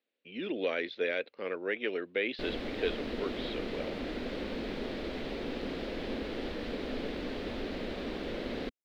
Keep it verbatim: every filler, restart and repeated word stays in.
utilize that on a regular basis because it works so well.